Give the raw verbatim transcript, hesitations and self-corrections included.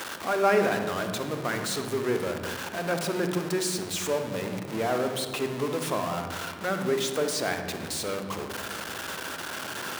I lay that night on the banks of the river, and at a little distance from me the Arabs kindled a fire, round which they sat in a circle.